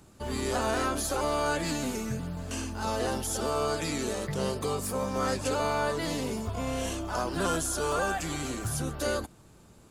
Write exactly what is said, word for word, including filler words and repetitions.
I am sorry, I am sorry, I thank God for my journey. I'm not sorry to take